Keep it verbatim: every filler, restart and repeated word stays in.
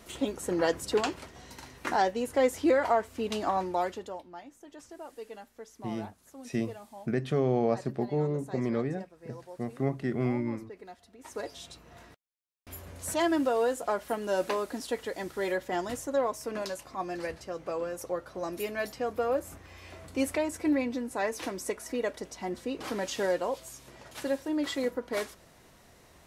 pinks and reds to them. Uh, these guys here are feeding on large adult mice. They're just about big enough for small rats. So when sí. you get a home, de hecho, hace poco con mi novia fuimos que un big enough to be switched. Salmon boas are from the boa constrictor imperator family, so they're also known as common red-tailed boas or Colombian red-tailed boas. These guys can range in size from six feet up to ten feet for mature adults, so definitely make sure you're prepared.